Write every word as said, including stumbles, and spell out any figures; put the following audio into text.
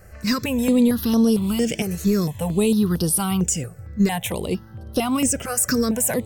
helping you and your family live and heal the way you were designed to, naturally. Families across Columbus are